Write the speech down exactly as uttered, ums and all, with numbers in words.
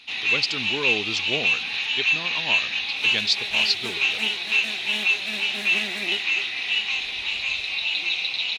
The Western world is warned, if not armed, against the possibility of it.